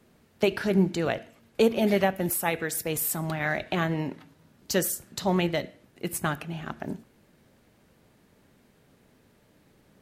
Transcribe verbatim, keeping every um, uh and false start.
they couldn't do it. It ended up in cyberspace somewhere and just told me that it's not going to happen.